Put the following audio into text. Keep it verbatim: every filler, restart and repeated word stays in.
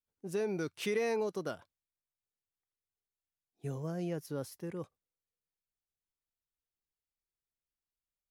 全部きれい事だ。弱いやつは捨てろ。